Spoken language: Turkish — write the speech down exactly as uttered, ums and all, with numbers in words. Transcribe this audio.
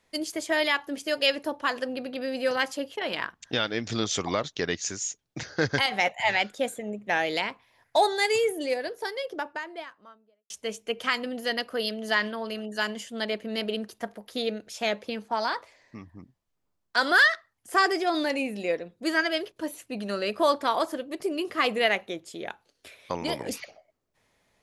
Dün işte şöyle yaptım işte yok evi toparladım gibi gibi videolar çekiyor ya. Yani influencerlar gereksiz. Evet evet kesinlikle öyle. Onları izliyorum. Sonra diyorum ki bak ben de yapmam gerek. İşte işte kendimi düzene koyayım, düzenli olayım, düzenli şunları yapayım, ne bileyim kitap okuyayım, şey yapayım falan. Hı hı. Ama sadece onları izliyorum. Bu yüzden de benimki pasif bir gün oluyor. Koltuğa oturup bütün gün kaydırarak geçiyor. Diyor, Anladım.